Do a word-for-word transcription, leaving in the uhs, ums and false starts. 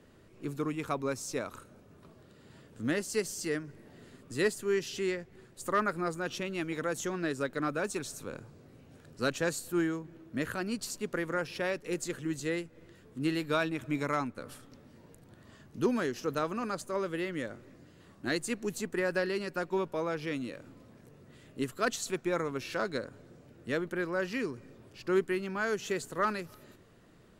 и в других областях. Вместе с тем, действующие в странах назначения миграционное законодательство зачастую механически превращает этих людей в нелегальных мигрантов. Думаю, что давно настало время найти пути преодоления такого положения. И в качестве первого шага я бы предложил, чтобы принимающие страны